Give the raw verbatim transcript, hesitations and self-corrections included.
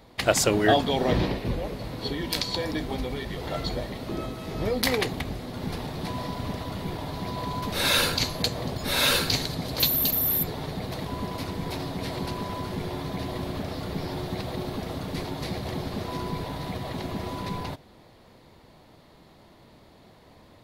That's so weird. I'll go right away. So you just send it when the radio comes back. Will do.